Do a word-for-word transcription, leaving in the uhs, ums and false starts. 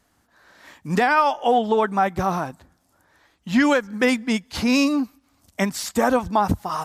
Now, O Lord my God, you have made me king instead of my father.